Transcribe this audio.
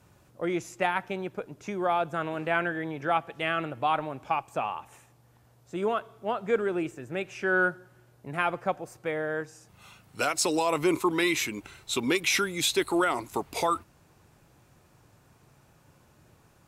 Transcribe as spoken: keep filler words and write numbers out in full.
Or you stacking, you're putting two rods on one downrigger and you drop it down and the bottom one pops off. So you want, want good releases. Make sure and have a couple spares. That's a lot of information, so make sure you stick around for part